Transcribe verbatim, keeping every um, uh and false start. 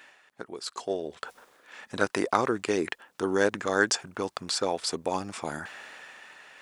It was cold, and at the outer gate the Red Guards had built themselves a bonfire.